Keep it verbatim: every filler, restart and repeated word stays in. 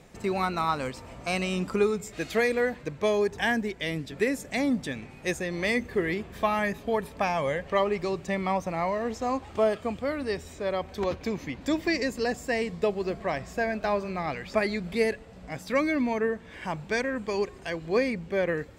fifty-one dollars, and it includes the trailer, the boat, and the engine. This engine is a Mercury five horsepower, probably go ten miles an hour or so, but compare this setup to a Tufi. Tufi is, let's say, double the price, seven thousand dollars, but you get a stronger motor, a better boat, a way better